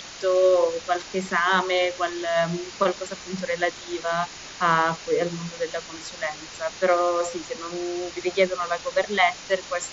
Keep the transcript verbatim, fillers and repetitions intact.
qualche esame, qual, qualcosa appunto relativa a, al mondo della consulenza, però sì, se non vi richiedono la cover letter, questo